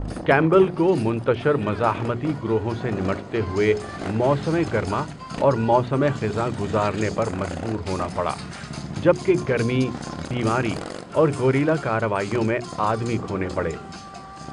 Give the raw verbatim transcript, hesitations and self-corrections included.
Campbell को मुंतशर मज़ाहमती ग्रोहों से निमटते हुए मौसम गर्मा और मौसम ख़िज़ां गुजारने पर मजबूर होना पड़ा, जबकि गर्मी, बीमारी और गोरीला कार्रवाइयों में आदमी खोने पड़े।